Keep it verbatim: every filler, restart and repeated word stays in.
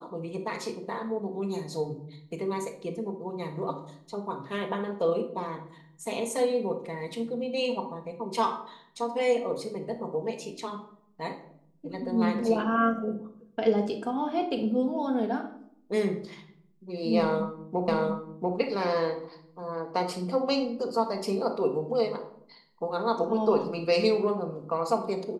Bởi vì hiện tại chị cũng đã mua một ngôi nhà rồi, thì tương lai sẽ kiếm thêm một ngôi nhà nữa trong khoảng hai ba năm tới, và sẽ xây một cái chung cư mini hoặc là cái phòng trọ cho thuê ở trên mảnh đất mà bố mẹ chị cho. Đấy, đấy là tương lai của chị. Wow, vậy là chị có hết định hướng luôn rồi đó. Ừ. Thì ừ. uh, mục, uh, mục đích là uh, tài chính thông minh, tự do tài chính ở tuổi bốn mươi em ạ. Cố gắng là bốn mươi oh. tuổi thì mình về hưu luôn, rồi có dòng tiền thụ